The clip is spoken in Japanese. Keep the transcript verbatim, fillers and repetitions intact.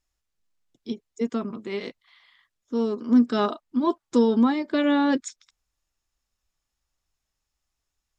言ってたので、そう、なんか、もっと前から